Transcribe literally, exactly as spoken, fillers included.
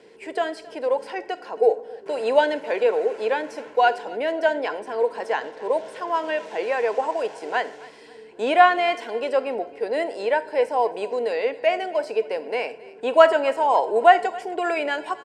휴전시키도록 설득하고 또 이와는 별개로 이란 측과 전면전 양상으로 가지 않도록 상황을 관리하려고 하고 있지만 이란의 장기적인 목표는 이라크에서 미군을 빼는 것이기 때문에 이 과정에서 우발적 충돌로 인한 확